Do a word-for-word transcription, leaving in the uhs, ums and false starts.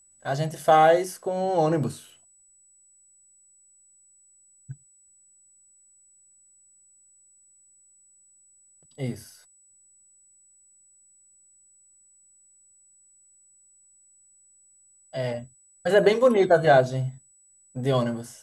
A gente faz com ônibus. Isso. É. Mas é bem bonita a viagem de ônibus.